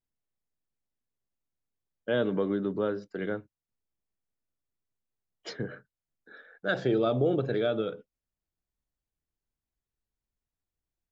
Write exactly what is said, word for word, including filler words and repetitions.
É, no bagulho do Blase, tá ligado? É, feio, lá bomba, tá ligado?